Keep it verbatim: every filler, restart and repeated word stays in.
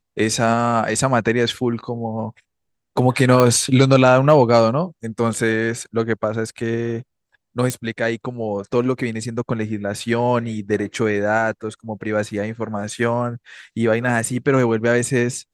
esa, esa materia es full como, como que nos, lo- nos la da un abogado, ¿no? Entonces, lo que pasa es que nos explica ahí como todo lo que viene siendo con legislación y derecho de datos, como privacidad de información y vainas así, pero se vuelve a veces